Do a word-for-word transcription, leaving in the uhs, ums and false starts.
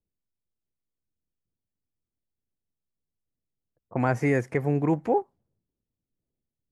¿Cómo así? ¿Es que fue un grupo?